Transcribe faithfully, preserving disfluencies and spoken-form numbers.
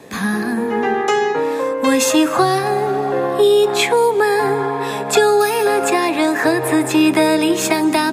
我喜欢一出门就为了家人和自己的理想打